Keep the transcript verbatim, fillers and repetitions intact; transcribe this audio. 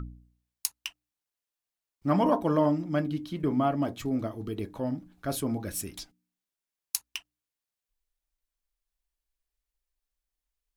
Ng'ama orwako long man gi kido mar machunga obede kom ka somo gaset.